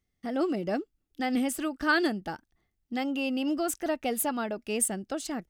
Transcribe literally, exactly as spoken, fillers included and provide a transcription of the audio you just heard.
Hello madam, ನನ್ ಹೆಸ್ರು ಖಾನ್ ಅಂತ. ನಂಗೆ ನಿಮ್ಗೋಸ್ಕರ ಕೆಲ್ಸ ಮಾಡೋಕೆ ಸಂತೋಷ ಆಗ್ತಿದೆ.